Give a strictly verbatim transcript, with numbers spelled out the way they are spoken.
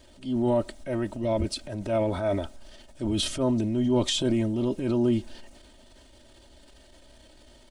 Guy Rourke, Eric Roberts, and Daryl Hannah. It was filmed in New York City and Little Italy